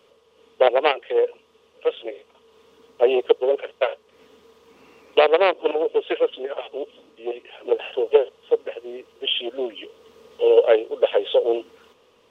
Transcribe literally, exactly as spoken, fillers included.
baarlamaanka rasmiga ayay ka badan kartaa baarlamaankuna wuxuu si rasmi ah u fudiyey madaxtooyada saddexdii bishii luulyo oo ay u dhaxayso un